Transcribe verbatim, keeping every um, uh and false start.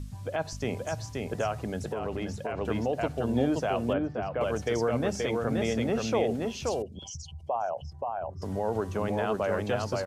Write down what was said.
The Epstein, the Epstein, the documents the were documents released were after released multiple after news outlets news discovered they were missing, they were from, missing the initial, from the initial files. Files. For more, we're joined more, now, we're by joined now by our Justice